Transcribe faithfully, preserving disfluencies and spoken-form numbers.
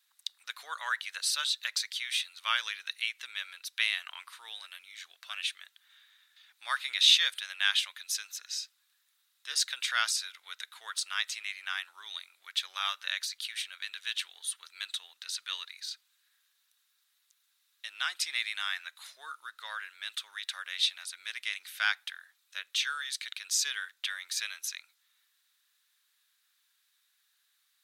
The court argued that such executions violated the Eighth Amendment's ban on cruel and unusual punishment, marking a shift in the national consensus. This contrasted with the court's nineteen eighty-nine ruling, which allowed the execution of individuals with mental disabilities. In nineteen eighty-nine, the court regarded mental retardation as a mitigating factor that juries could consider during sentencing.